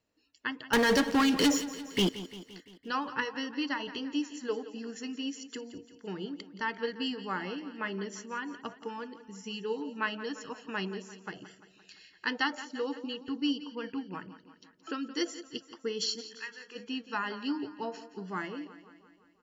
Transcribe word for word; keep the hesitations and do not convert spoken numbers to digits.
And another point is P. Now I will be writing the slope using these two points. That will be y minus one upon zero minus of minus five. And that slope need to be equal to one. From this equation, I will get the value of y